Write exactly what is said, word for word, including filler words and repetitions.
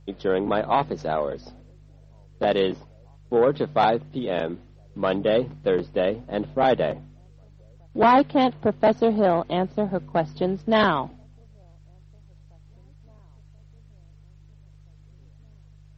during my office hours. That is, four to five p m, Monday, Thursday, and Friday. Why can't Professor Hill answer her questions now?